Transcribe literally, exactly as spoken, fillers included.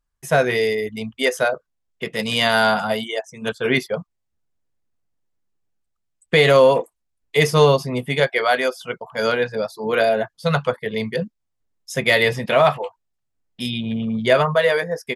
esa de limpieza que tenía ahí haciendo el servicio, pero eso significa que varios recogedores de basura, las personas pues que limpian, se quedarían sin trabajo. Y ya van varias veces que